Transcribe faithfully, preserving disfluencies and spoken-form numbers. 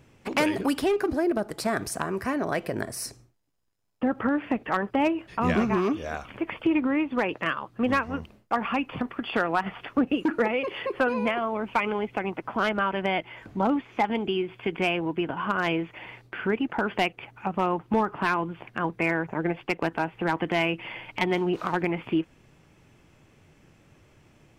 And we can't complain about the temps. I'm kind of liking this. They're perfect, aren't they? Oh, yeah. my gosh. Yeah. sixty degrees right now. I mean, that mm-hmm. was our high temperature last week, right? So now we're finally starting to climb out of it. Low seventies today will be the highs. Pretty perfect, although more clouds out there are going to stick with us throughout the day. And then we are going to see